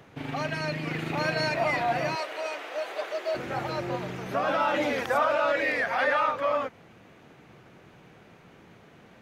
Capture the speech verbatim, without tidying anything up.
سالاری سالاری حیا کن وسط خودت رها کن سالاری سالاری حیا کن